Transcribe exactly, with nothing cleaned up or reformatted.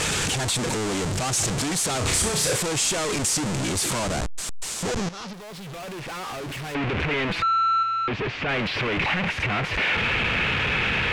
catching all your bus to do so. Swift's first show in Sydney is Friday. More than half of Aussie voters are okay with the P M's stage three tax cuts.